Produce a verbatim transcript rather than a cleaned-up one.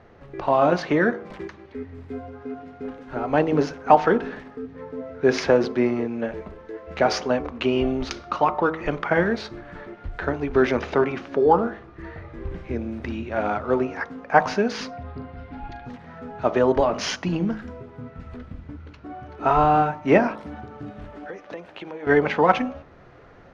pause here. Uh, my name is Alfred. This has been Gaslamp Games Clockwork Empires, currently version thirty-four in the uh, early ac access, available on Steam. Uh, yeah. All right, thank you very much for watching.